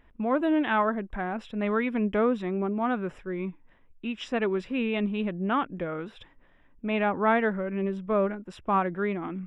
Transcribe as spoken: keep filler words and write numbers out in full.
More than an hour had passed, and they were even dozing, when one of the three, each said it was he, and he had not dozed, made out Riderhood and his boat at the spot agreed on.